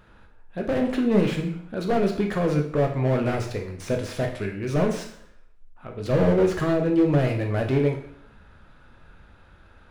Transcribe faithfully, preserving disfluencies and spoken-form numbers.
and by inclination, as well as because it brought more lasting and satisfactory results, I was always kind and humane in my dealing